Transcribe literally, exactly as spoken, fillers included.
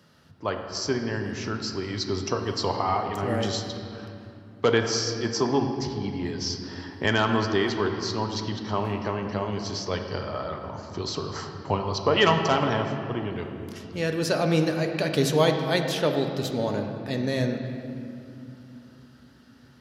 like sitting there in your shirt sleeves because the truck gets so hot, you know, right. you're just, but it's, it's a little tedious. And on those days where the snow just keeps coming and coming and coming, it's just like, uh, I don't know, it feels sort of pointless. But, you know, time and a half, what are you going to do? Yeah, it was, I mean, I, okay, so I, I shoveled this morning, and then